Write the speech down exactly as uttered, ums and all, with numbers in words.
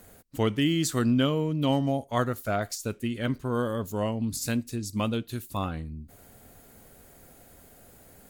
For these were no normal artifacts that the Emperor of Rome sent his mother to find.